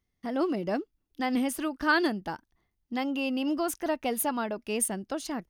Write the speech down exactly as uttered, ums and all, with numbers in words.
Hello madam, ನನ್ ಹೆಸ್ರು ಖಾನ್ ಅಂತ. ನಂಗೆ ನಿಮ್ಗೋಸ್ಕರ ಕೆಲ್ಸ ಮಾಡೋಕೆ ಸಂತೋಷ ಆಗ್ತಿದೆ.